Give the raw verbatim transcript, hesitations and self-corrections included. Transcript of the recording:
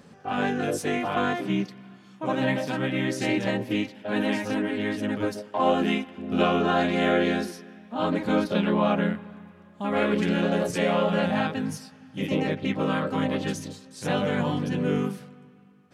I let's say five feet. Over the next hundred years, say ten feet. Over the next hundred years, and it puts all the low-lying areas on the coast underwater. Alright, would you let's say all that happens. You think that people aren't going to just sell their homes and move?